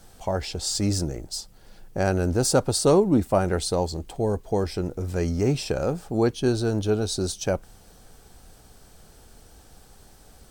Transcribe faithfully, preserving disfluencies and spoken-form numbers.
Parsha seasonings. And in this episode, we find ourselves in Torah portion Vayeshev, which is in Genesis chapter